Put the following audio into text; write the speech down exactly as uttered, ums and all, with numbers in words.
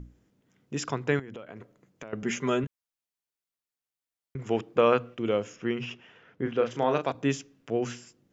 Discontent with the establishment voted to the fringe, with the smaller parties post